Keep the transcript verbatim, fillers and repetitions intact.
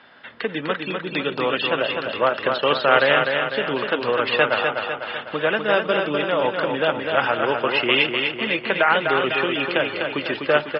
kadib markii guddiga doorashada ay toddobaadkan soo saareen jadwalka doorashada magaalada Beledweyne oo ka mid ah meelaha loo qorsheeyay inay ka dhacaan doorashooyinka ku jirta